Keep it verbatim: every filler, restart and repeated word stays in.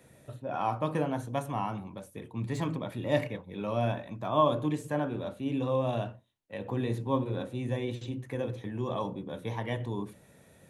بس اعتقد انا س- بسمع عنهم، بس الكومبيتيشن بتبقى في الاخر، اللي هو انت اه طول السنه بيبقى فيه اللي هو آه، كل اسبوع بيبقى فيه زي شيت كده بتحلوه، او بيبقى فيه حاجات